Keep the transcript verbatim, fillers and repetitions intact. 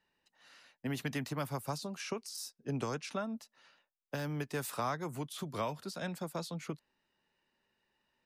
nämlich mit dem Thema Verfassungsschutz in Deutschland, äh, mit der Frage, wozu braucht es einen Verfassungsschutz?